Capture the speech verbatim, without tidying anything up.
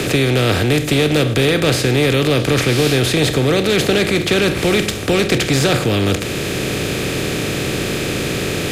aktivna, niti jedna beba se nije rodila prošle godine u Sinjskom rodilištu, neki će reći politi- politički zahvalna.